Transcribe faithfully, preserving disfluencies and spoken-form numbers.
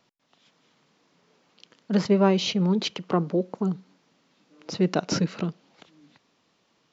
развивающие мультики про буквы цвета цифры